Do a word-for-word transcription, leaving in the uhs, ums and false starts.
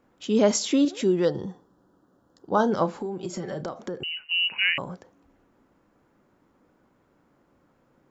She has three children, one of whom is an adopted child.